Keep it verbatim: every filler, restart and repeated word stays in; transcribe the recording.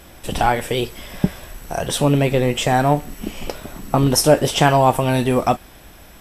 photography. I just want to make a new channel. I'm going to start this channel off. I'm going to do up